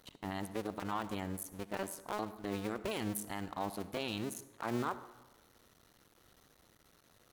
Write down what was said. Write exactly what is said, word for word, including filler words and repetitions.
as big of an audience, because all of the Europeans and also Danes are not